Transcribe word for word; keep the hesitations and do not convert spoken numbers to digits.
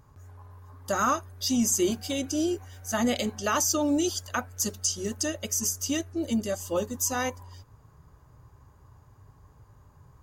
Da Tshisekedi seine Entlassung nicht akzeptierte, existierten in der Folgezeit